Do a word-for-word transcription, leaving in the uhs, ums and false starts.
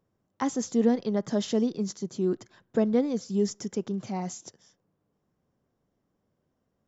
As a student in a tertiary institute, Brandon is used to taking tests.